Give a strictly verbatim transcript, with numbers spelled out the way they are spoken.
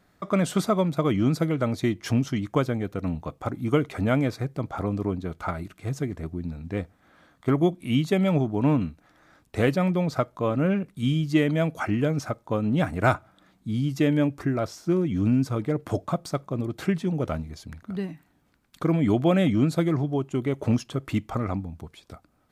사건의 수사검사가 윤석열 당시의 중수 이과장이었다는 것, 바로 이걸 겨냥해서 했던 발언으로 이제 다 이렇게 해석이 되고 있는데 결국 이재명 후보는 대장동 사건을 이재명 관련 사건이 아니라 이재명 플러스 윤석열 복합 사건으로 틀지은 것 아니겠습니까? 네. 그러면 이번에 윤석열 후보 쪽의 공수처 비판을 한번 봅시다.